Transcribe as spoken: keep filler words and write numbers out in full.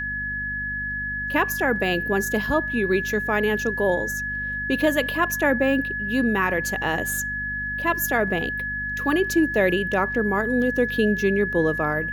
Capstar Bank wants to help you reach your financial goals because at Capstar Bank, you matter to us. Capstar Bank, twenty-two thirty Doctor Martin Luther King Junior Boulevard,